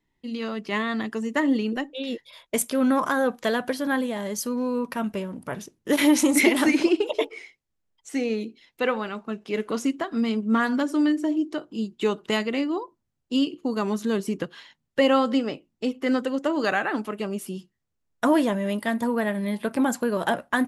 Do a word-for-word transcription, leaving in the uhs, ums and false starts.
Emilio, Yana, cositas lindas. Y es que uno adopta la personalidad de su campeón, parce, sinceramente. Sí, sí, pero bueno, cualquier cosita, me mandas un mensajito y yo te agrego y jugamos LOLcito. Pero dime, este, ¿no te gusta jugar Aran? Porque a mí sí. Uy, a mí me encanta jugar, Aran, es lo que más juego. A-